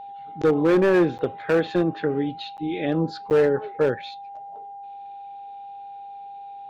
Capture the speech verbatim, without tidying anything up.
The winner is the person to reach the end square first.